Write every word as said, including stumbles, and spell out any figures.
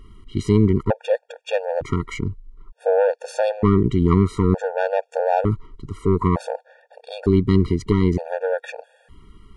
She seemed an object of general attraction, for at the same moment a young soldier ran up the ladder to the forecastle and eagerly bent his gaze in her direction.